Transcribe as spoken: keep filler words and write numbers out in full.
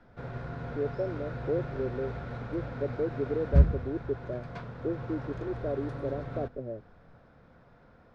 ਚੇਤਨ ਨੇ ਉਸ ਵੇਲੇ ਜਿਸ ਵੱਡੇ ਜਿਗਰੇ ਦਾ ਸਬੂਤ ਦਿੱਤਾ, ਉਸ ਦੀ ਜਿਤਨੀ ਤਾਰੀਫ਼ ਕਰਾਂ ਘੱਟ ਹੈ।